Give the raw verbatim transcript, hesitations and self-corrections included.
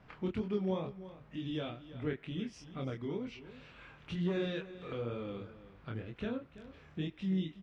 Autour de moi, il y a Greg Keith, à ma gauche, qui est euh, américain et qui